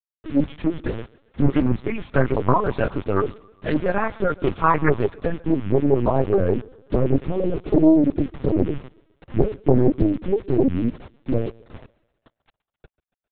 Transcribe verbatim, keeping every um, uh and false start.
Each Tuesday, you can receive special bonus episodes and get access to Tiger's extensive video library by becoming a cool big fan. Wait for it to take a week next.